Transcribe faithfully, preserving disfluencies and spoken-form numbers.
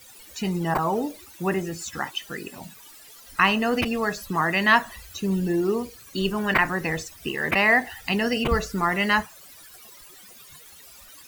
to know what is a stretch for you. I know that you are smart enough to move even whenever there's fear there. I know that you are smart enough